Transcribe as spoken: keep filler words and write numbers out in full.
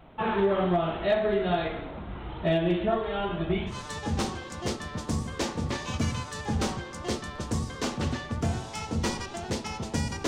We run run every night, and they throw me on to the beach.